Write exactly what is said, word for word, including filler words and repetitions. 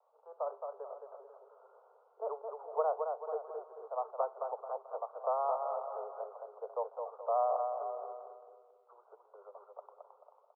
par les systèmes réfléchis. Et donc, donc voilà, voilà, voilà, que, que ça marche pas, que Fortnite ça marche pas, que Final Fantasy quatorze ça marche pas, que tout ce type de jeu marche pas.